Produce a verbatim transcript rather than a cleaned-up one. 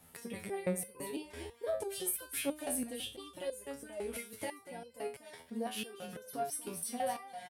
które grają z innymi. No to wszystko przy okazji też imprezy, która już w ten piątek w naszym wrocławskim ciele